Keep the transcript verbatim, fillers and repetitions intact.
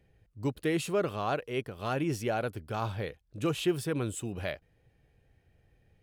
گپتیشور غار ایک غاری زیارت گاہ ہے جو شیو سے منسوب ہے۔